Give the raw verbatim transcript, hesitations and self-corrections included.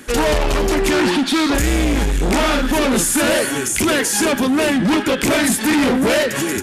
Application to the E, ride for the set. Flex Chevrolet with the place still wet.